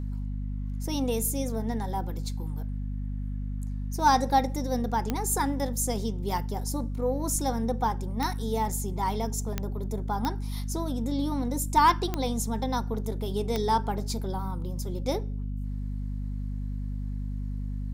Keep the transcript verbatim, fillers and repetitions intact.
So இந்த essays வந்து நல்லா படிச்சுக்கோங்க. ஸோ அதுக்கு அடுத்தது வந்து பார்த்திங்கன்னா சந்தர்ப் சஹித் வியாக்கியா. ஸோ ப்ரோஸில் வந்து பார்த்திங்கன்னா இஆர்சி டைலாக்ஸ்க்கு வந்து கொடுத்துருப்பாங்க. ஸோ இதுலேயும் வந்து ஸ்டார்டிங் லைன்ஸ் மட்டும் நான் கொடுத்துருக்கேன், எதெல்லாம் படிச்சுக்கலாம் அப்படின்னு சொல்லிட்டு.